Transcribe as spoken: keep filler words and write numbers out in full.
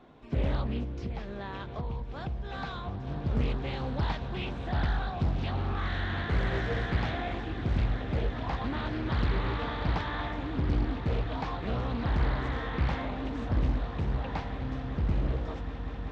Fill me till I overflow. Living what we sow. Your mind, my mind, your mind.